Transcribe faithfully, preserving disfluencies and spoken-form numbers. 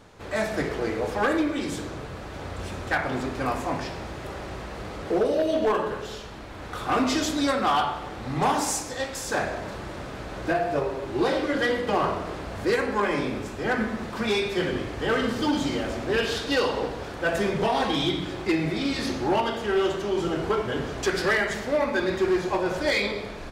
ethically, or for any reason, capitalism cannot function. All workers, consciously or not, must accept that the labor they've done, their brains, their creativity, their enthusiasm, their skill, that's embodied in these raw materials, tools, and equipment to transform them into this other thing,